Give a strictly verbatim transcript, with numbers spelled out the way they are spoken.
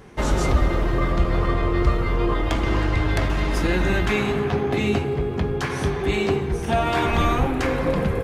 To the beat, beat, beat,